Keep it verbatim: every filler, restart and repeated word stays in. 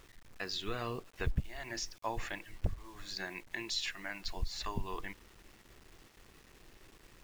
As well, the pianist often improves an instrumental solo immediately.